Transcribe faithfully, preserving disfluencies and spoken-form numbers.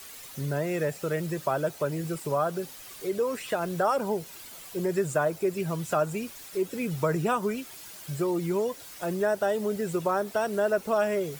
नए रेस्टोरेंट जे पालक पनीर जो स्वादु एॾो शानदार हो, इन जे ज़ाइक़े जी हमसाज़ी एतिरी बढ़िया हुई, जो इहो अञा ताईं मुंहिंजी ज़ुबान तां न लथो आहे।